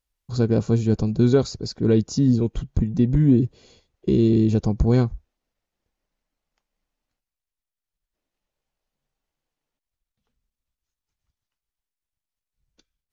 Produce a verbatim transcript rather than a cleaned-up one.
C'est pour ça qu'à la fois j'ai dû attendre deux heures, c'est parce que l'I T, ils ont tout depuis le début et, et j'attends pour rien.